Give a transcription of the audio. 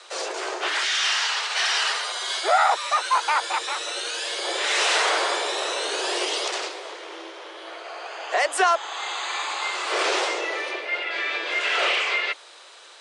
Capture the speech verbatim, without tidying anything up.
Heads up!